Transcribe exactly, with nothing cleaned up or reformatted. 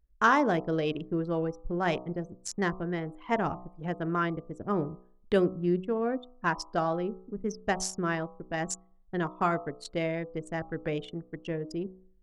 I like a lady who is always polite and doesn't snap a man's head off if he has a mind of his own. Don't you, George?" asked Dolly, with his best smile for Bess and a Harvard stare of disapprobation for Josie.